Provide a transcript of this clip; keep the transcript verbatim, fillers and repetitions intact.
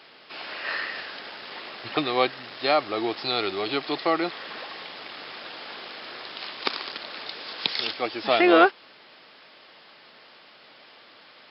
Men det var ett jävla gott snöre du har köpt åt för det. Jag ska inte säga något.